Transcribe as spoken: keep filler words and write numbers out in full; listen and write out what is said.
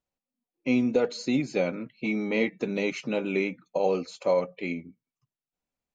In that season, he made the National League All-Star team.